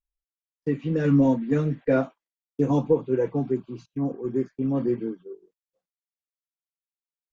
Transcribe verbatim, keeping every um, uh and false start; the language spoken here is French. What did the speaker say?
C'est finalement Bianca qui remporte la compétition au détriment des deux autres.